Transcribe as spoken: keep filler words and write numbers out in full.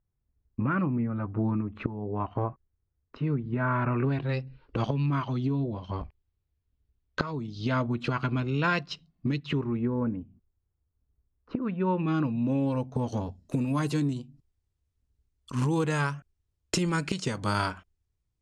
Man omiyo labongo ocur woko ci oyaro lwete dok omako yo woko ka oyabo cwake malac me cuto yo-ni ci yo man omoro koko kun waco ni Rwoda tima kica bar.